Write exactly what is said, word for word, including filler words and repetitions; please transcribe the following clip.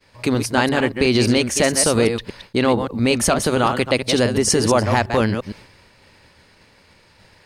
documents, nine hundred pages, make sense of it, you know, make sense of an architecture that this is what happened.